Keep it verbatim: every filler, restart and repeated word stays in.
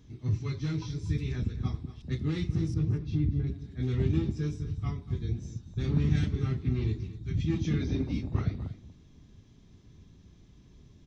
of what Junction City has accomplished. A great sense of achievement and a renewed sense of confidence that we have in our community. The future is indeed bright.